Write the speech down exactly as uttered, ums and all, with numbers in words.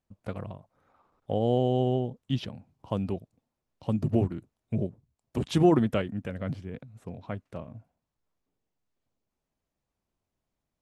だから、あー、いいじゃん。ハンド、ハンドボール。おう、ドッジボールみたいみたいな感じで、そう、入った。